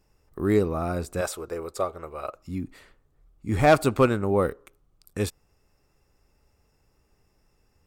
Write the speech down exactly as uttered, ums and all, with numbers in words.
realize that's what they were talking about. You you have to put in the work. It's